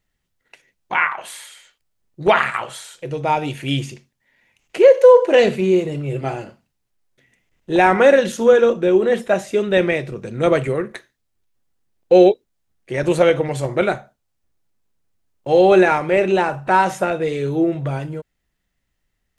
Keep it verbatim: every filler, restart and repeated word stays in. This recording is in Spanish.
Wow. Wow. Esto está difícil. ¿Qué tú prefieres, mi hermano? ¿Lamer el suelo de una estación de metro de Nueva York? O, que ya tú sabes cómo son, ¿verdad? O lamer la taza de un baño.